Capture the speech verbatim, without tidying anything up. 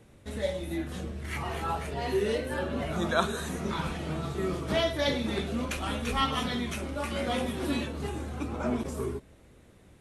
Tell you the truth. You know. They tell you the truth, and you have how many truths? twenty-two.